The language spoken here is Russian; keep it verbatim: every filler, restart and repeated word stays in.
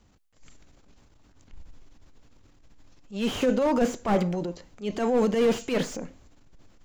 Еще долго спать будут, не того выдаешь перса.